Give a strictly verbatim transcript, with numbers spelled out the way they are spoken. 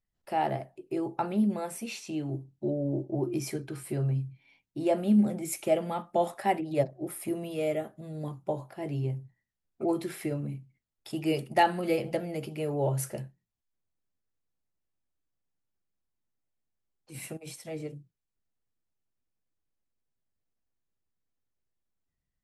Cara, eu, a minha irmã assistiu o, o, esse outro filme. E a minha irmã disse que era uma porcaria. O filme era uma porcaria. O outro filme. Que ganha, da mulher, da menina que ganhou o Oscar. De filme estrangeiro.